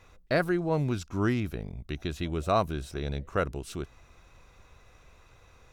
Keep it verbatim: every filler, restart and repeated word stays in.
Everyone was grieving because he was obviously an incredible Swiss.